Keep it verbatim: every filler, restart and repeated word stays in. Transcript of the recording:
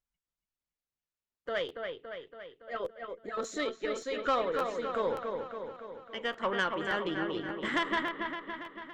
对对对对对，有有有睡有睡够有睡够，那个头脑比较灵敏。